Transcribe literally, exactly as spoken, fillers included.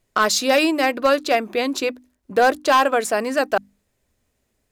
आशियाई netball championship दर चार वर्सांनी जाता.